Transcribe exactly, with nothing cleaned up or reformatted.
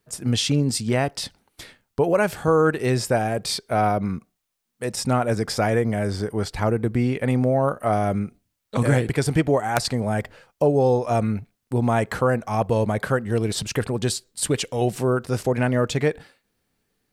machines yet. But what I've heard is that um, it's not as exciting as it was touted to be anymore. Um, oh, great. Because some people were asking like, oh, well, um, will my current Abo, my current yearly subscription will just switch over to the forty-nine euro ticket?